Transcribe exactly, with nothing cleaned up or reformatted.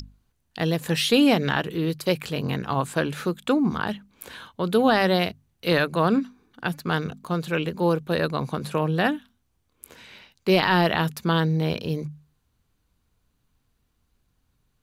eller försenar utvecklingen av följdsjukdomar. Och då är det ögon, att man kontroll- går på ögonkontroller. Det är att man inte